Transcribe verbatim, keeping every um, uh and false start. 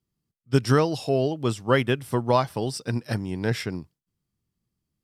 The drill hall was raided for rifles and ammunition.